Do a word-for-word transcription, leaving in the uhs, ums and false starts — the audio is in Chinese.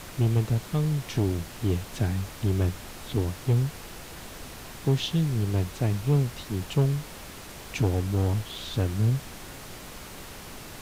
你们的帮助也在你们左右，不是你们在肉体中琢磨什么，